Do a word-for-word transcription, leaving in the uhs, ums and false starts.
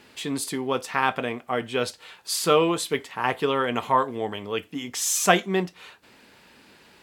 to what's happening are just so spectacular and heartwarming. Like the excitement